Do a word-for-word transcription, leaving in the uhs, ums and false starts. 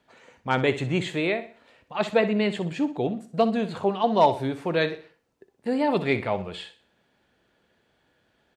Maar een beetje die sfeer. Maar als je bij die mensen op bezoek komt, dan duurt het gewoon anderhalf uur voordat je... Wil jij wat drinken anders?